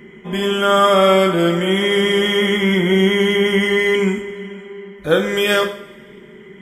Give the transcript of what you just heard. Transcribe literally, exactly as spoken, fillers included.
بالعالمين. أم